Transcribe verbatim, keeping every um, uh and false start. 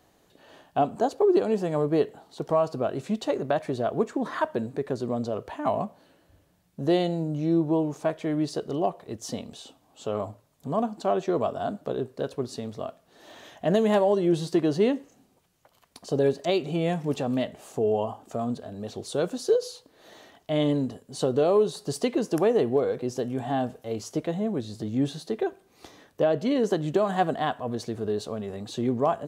Um, that's probably the only thing I'm a bit surprised about. If you take the batteries out, which will happen because it runs out of power, then you will factory reset the lock, it seems. So I'm not entirely sure about that, but it, that's what it seems like. And then we have all the user stickers here. So there's eight here, which are meant for phones and metal surfaces. And so those, the stickers, the way they work is that you have a sticker here, which is the user sticker. The idea is that you don't have an app, obviously, for this or anything. So you write